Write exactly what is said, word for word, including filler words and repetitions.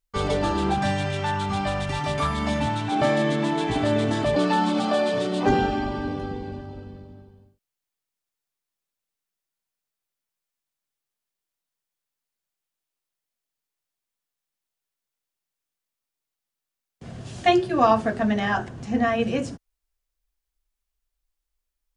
Thank you all for coming out tonight. It's